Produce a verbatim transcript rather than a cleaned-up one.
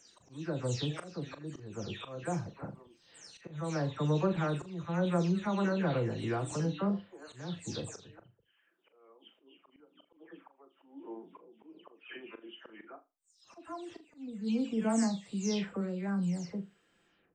این وظایف تولید دو هزار و چهارده هستند. تهران و اسلام آباد هر دو می‌خواهند و می‌توانند در آینده در افغانستان نقشی داشته باشند. خب همونطور که می‌بینید ایران از پیشی شورای امنیت